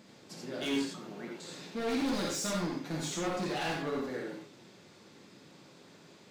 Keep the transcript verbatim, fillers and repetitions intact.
yeah. is great. Yeah, even like some constructed aggro variant.